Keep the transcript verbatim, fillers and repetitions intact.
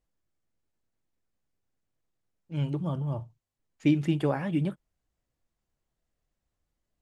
Ừ, đúng rồi đúng rồi, phim phim châu Á duy nhất.